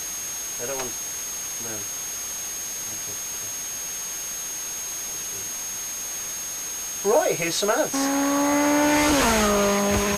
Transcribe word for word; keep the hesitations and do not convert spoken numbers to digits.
The other one's no. Right, here's some ads.